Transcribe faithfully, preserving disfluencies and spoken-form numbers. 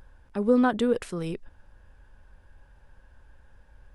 I will not do it, Philippe.